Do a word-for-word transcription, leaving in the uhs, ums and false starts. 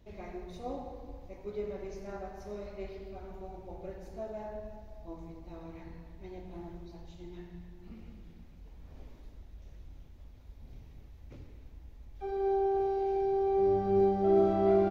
Čakajúcov, tak budeme vyznávať svoje hriechy Pánu Bohu po predstave Konfitáre. Mene Pánovu začneme.